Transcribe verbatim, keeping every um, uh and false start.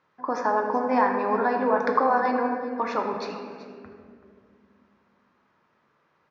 Zabalkundea neurgailu hartuko bagenu, oso gutxi.